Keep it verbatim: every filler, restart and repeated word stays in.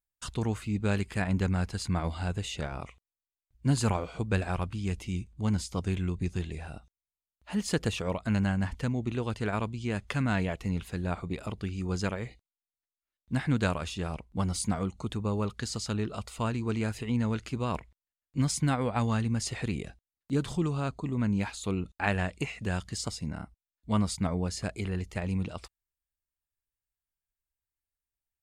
يخطر في بالك عندما تسمع هذا الشعر؟ نزرع حب العربية ونستظل بظلها. هل ستشعر أننا نهتم باللغة العربية كما يعتني الفلاح بأرضه وزرعه؟ نحن دار أشجار، ونصنع الكتب والقصص للأطفال واليافعين والكبار. نصنع عوالم سحرية يدخلها كل من يحصل على إحدى قصصنا، ونصنع وسائل لتعليم الأطفال